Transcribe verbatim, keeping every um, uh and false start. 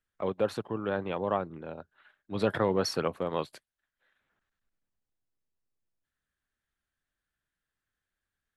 او الدرس كله يعني عباره عن آه، مذاكره وبس، لو فاهم قصدي.